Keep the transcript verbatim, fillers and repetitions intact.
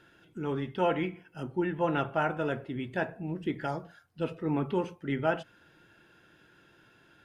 L'auditori acull bona part de l'activitat musical dels promotors privats.